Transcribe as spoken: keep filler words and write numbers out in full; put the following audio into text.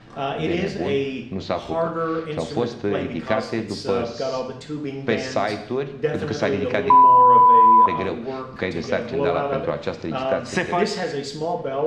nu s-a putut. Și au fost ridicate după pe site-uri, pentru că s-a ridicat de greu cai de sarcini de ala pentru această licitație.